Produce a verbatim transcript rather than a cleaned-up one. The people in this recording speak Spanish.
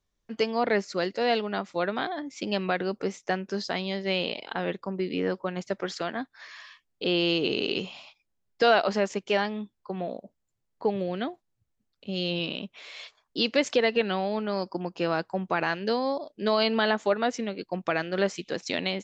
tengo resuelto de alguna forma. Sin embargo, pues tantos años de haber convivido con esta persona, eh, toda, o sea, se quedan como con uno. eh, y pues quiera que no, uno como que va comparando, no en mala forma, sino que comparando las situaciones